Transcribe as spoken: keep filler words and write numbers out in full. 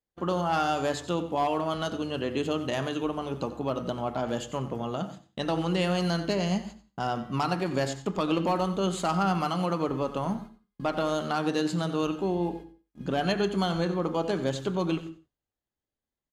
ఇప్పుడు ఆ వెస్ట్ పోవడం అన్నది కొంచెం రెడ్యూస్ అవుతుంది, డ్యామేజ్ కూడా మనకు తక్కువ పడుతుంది అనమాట ఆ వెస్ట్ ఉండటం వల్ల. ఇంతకుముందు ఏమైందంటే మనకి వెస్ట్ పగిలిపోవడంతో సహా మనం కూడా పడిపోతాం. బట్ నాకు తెలిసినంత వరకు గ్రనేడ్ వచ్చి మన మీద పడిపోతే వెస్ట్ పగిలి